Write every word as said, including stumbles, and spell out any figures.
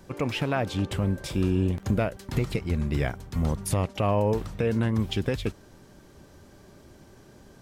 trong sẽ là G twenty đã tới cái India một số trâu tên năng chỉ tới